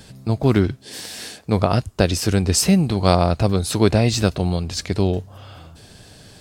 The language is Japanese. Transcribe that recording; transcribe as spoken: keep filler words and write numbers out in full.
残るのがあったりするんで、鮮度が多分すごい大事だと思うんですけど、